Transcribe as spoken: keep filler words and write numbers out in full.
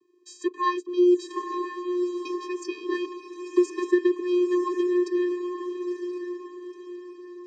surprised me, interested, like, specifically the one